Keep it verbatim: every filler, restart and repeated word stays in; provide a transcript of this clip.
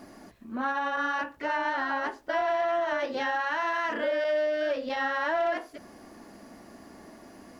Makkasta yarı yas